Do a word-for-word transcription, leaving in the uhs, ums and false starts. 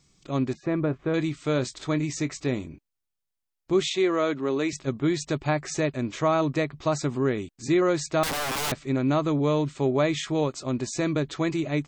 on December thirty-first twenty sixteen. Bushiroad released a booster pack set and trial deck plus of Re: Zero Star Life in Another World for Wei Schwartz on December twenty-eighth